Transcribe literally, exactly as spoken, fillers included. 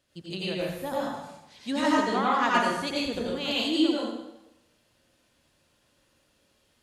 in yourself. You have to learn how to stick to the plan, even